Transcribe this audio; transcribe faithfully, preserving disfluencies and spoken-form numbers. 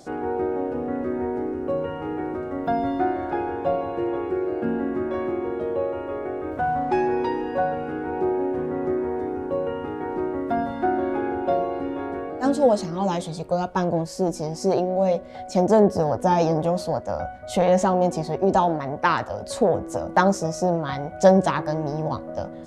当初我想要来学习规划办公室，其实是因为前阵子我在研究所的学业上面其实遇到蛮大的挫折，当时是蛮挣扎跟迷惘的。